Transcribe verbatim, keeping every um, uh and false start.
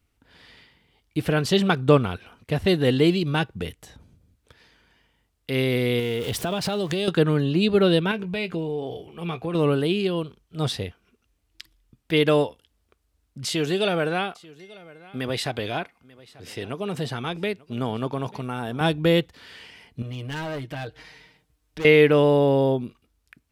Y Frances McDormand, que hace de Lady Macbeth. Eh, está basado, creo que en un libro de Macbeth, o no me acuerdo, lo leí o no sé. Pero si os digo la verdad, si os digo la verdad me vais a pegar. Me vais a pegar. Dice, ¿no conoces a Macbeth? No, no conozco nada de Macbeth, ni nada y tal. Pero